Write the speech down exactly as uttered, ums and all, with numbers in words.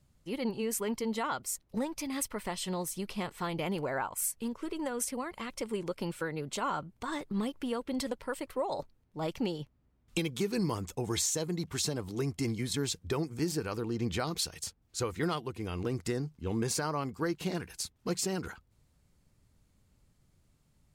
you didn't use LinkedIn Jobs. LinkedIn has professionals you can't find anywhere else, including those who aren't actively looking for a new job, but might be open to the perfect role, like me. In a given month, over seventy percent of LinkedIn users don't visit other leading job sites. So if you're not looking on LinkedIn, you'll miss out on great candidates, like Sandra.